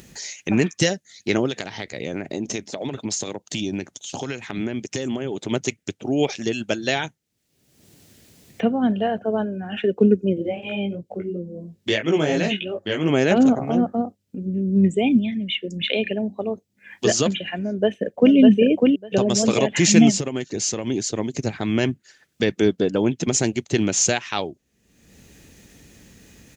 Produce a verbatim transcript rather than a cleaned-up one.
ان انت يعني اقول لك على حاجه، يعني انت عمرك ما استغربتي انك بتدخلي الحمام بتلاقي الميه اوتوماتيك بتروح للبلاعه؟ طبعا، لا طبعا عارفه ده كله بميزان وكله. بيعملوا مش ميلان، اللي هو بيعملوا اه ميلان في الحمام. اه اه بميزان يعني، مش مش اي كلام وخلاص. لا بالظبط. مش الحمام بس، كل البيت اللي طب هو ما موزع استغربتيش ان الحمام. السيراميك السيراميك سيراميكة الحمام ب... ب... ب... لو انت مثلا جبت المساحه